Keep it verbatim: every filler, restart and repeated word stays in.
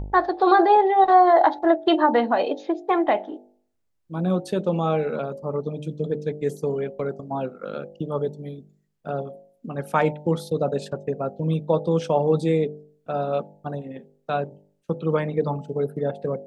আচ্ছা, তোমাদের আহ, আসলে কিভাবে হয়, এর সিস্টেমটা কি? মানে হচ্ছে তোমার আহ, ধরো তুমি যুদ্ধক্ষেত্রে গেছো, এরপরে তোমার আহ, কিভাবে তুমি আহ, মানে ফাইট করছো তাদের সাথে, বা তুমি কত সহজে আহ, মানে তার শত্রু বাহিনীকে ধ্বংস করে ফিরে আসতে পারছো।